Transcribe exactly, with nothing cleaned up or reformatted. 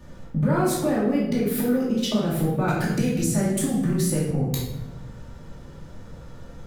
Brown square wey dey follow each other for back dey beside two blue circle.